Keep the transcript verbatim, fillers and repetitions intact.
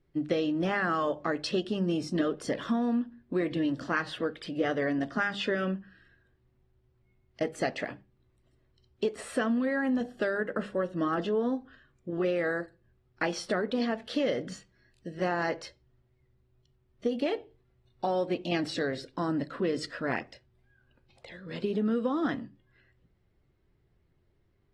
They now are taking these notes at home. We're doing classwork together in the classroom, et cetera. It's somewhere in the third or fourth module where I start to have kids that they get all the answers on the quiz correct. They're ready to move on.